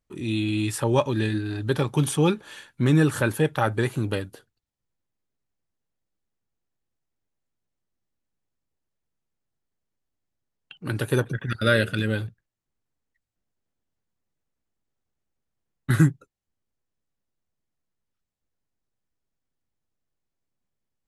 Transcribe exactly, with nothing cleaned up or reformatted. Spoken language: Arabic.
يسوقوا للبيتر كول سول من الخلفيه بتاعت بريكنج باد. انت كده بتاكد عليا، خلي بالك.